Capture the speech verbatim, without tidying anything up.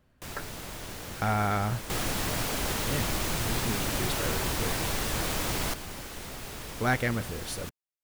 Uh, yeah. Black Amethyst.